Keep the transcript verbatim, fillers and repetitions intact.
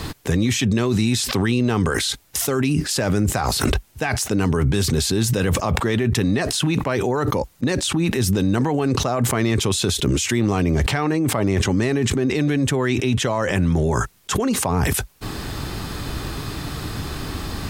then you should know these three numbers. thirty-seven thousand. That's the number of businesses that have upgraded to NetSuite by Oracle. NetSuite is the number one cloud financial system, streamlining accounting, financial management, inventory, H R, and more. twenty-five.